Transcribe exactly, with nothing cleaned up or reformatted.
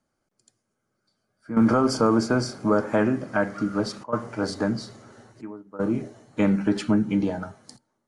Funeral services were held at the Westcott residence; he was buried in Richmond, Indiana.